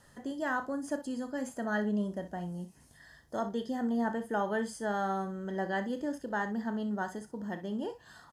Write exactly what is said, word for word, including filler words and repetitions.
आती है कि आप उन सब चीज़ों का इस्तेमाल भी नहीं कर पाएंगे। तो अब देखिए हमने यहाँ पे फ्लावर्स लगा दिए थे, उसके बाद में हम इन वासेस को भर देंगे